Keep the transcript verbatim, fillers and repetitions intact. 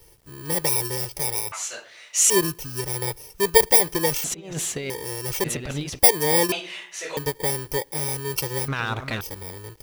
Ma bello Altaraz si ritirano, importante la scienza, la scienza per gli spannelli, secondo quanto annunciato da Marca.